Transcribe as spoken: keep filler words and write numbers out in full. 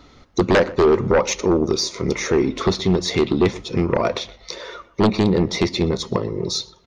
The blackbird watched all this from the tree, twisting its head left and right, blinking and testing its wings.